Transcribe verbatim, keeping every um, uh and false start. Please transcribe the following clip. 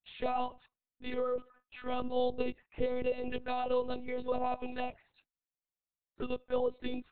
shout, the earth trembled, they carried it into battle, and then here's what happened next. So the Philistines